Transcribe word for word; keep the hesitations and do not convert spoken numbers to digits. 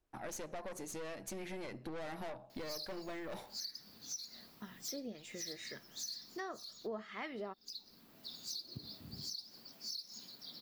而且包括姐姐经历声也多，然后也更温柔。啊，这点确实是。那我还比较